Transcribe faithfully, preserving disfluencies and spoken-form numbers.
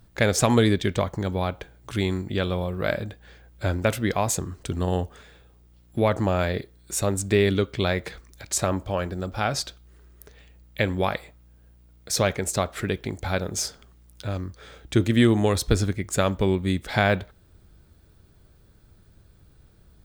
kind of summary that you're talking about, green, yellow, or red. Um, that would be awesome to know what my son's day looked like at some point in the past and why, so I can start predicting patterns. Um, to give you a more specific example, we've had